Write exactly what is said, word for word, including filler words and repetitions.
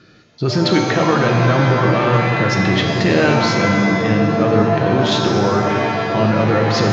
So since we've covered a number of presentation tips and in other posts or on other episodes